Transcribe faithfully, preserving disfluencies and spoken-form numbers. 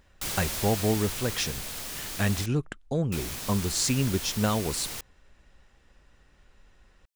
I forbore reflection and looked only on the scene which now was